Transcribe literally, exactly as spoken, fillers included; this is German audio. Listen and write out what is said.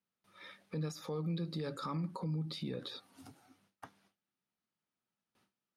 wenn das folgende Diagramm kommutiert.